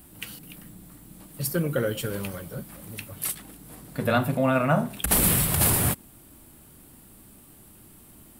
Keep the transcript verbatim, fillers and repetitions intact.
Esto nunca lo he hecho de momento, ¿eh? ¿Que te lance como una granada?